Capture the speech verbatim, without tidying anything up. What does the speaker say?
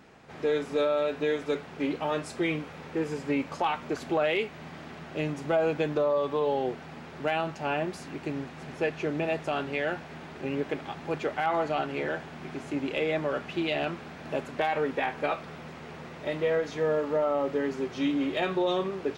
There's uh, there's the the on-screen. This is the clock display, and rather than the little round times, you can set your minutes on here, and you can put your hours on here. You can see the A M or a P M. That's battery backup. And there's your uh, there's the G E emblem, the